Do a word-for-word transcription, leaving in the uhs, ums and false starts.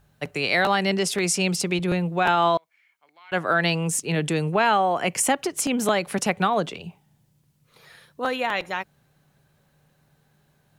Like the airline industry seems to be doing well, a lot of earnings, you know, doing well, except it seems like for technology. Well, yeah, exactly.